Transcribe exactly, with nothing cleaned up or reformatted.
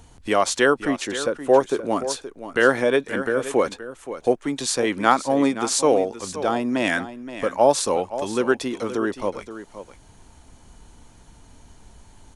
The austere preacher set forth at once, bareheaded and barefoot, hoping to save not only the soul of the dying man, but also the liberty of the Republic.